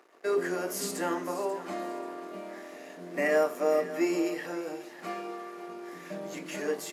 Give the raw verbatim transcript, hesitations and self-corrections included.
You could stumble, never be hurt. You could